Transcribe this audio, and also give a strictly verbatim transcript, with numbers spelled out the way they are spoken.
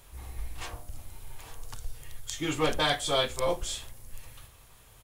Excuse my backside, folks.